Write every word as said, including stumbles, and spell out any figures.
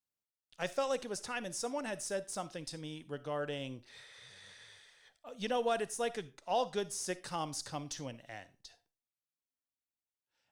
I felt like it was time. And someone had said something to me regarding, you know what? It's like a, all good sitcoms come to an end.